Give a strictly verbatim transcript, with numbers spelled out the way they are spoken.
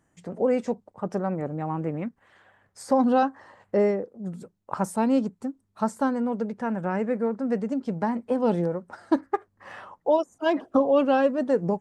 Orayı çok hatırlamıyorum, yalan demeyeyim. Sonra e, hastaneye gittim. Hastanenin orada bir tane rahibe gördüm ve dedim ki ben ev arıyorum. O sanki o rahibe de